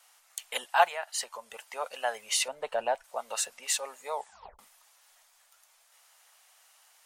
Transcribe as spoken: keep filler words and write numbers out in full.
El área se convirtió en la división de Kalat cuando se disolvió.